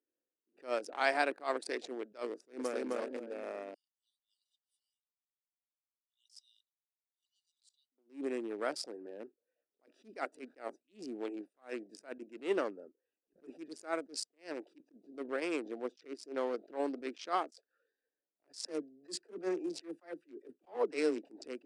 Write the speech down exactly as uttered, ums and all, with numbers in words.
Because I had a conversation with Douglas Lima, Lima and, and uh, believing in your wrestling, man. Like, he got takedowns easy when he finally decided to get in on them. But he decided to stand and keep the, the range and was chasing, you know, and throwing the big shots. I said, this could have been an easier fight for you. If Paul Daly can take